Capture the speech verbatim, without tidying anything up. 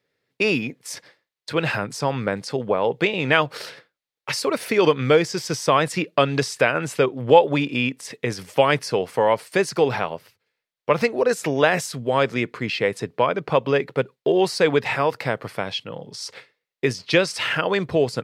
eat to enhance our mental well-being. Now, I sort of feel that most of society understands that what we eat is vital for our physical health. But I think what is less widely appreciated by the public, but also with healthcare professionals, is just how important